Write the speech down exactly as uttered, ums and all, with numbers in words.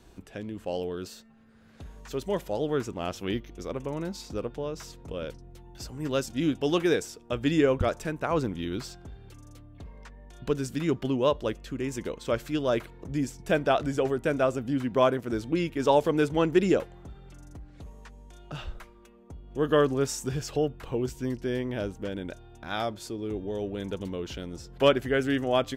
ten new followers. So it's more followers than last week. Is that a bonus? Is that a plus? But so many less views. But look at this. A video got ten thousand views. But this video blew up like two days ago. So I feel like these ten thousand, these over ten thousand views we brought in for this week is all from this one video. Regardless, this whole posting thing has been an absolute whirlwind of emotions. But if you guys are even watching